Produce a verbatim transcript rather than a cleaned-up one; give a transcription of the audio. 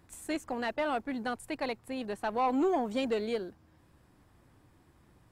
tisser ce qu'on appelle un peu l'identité collective, de savoir, nous, on vient de l'île.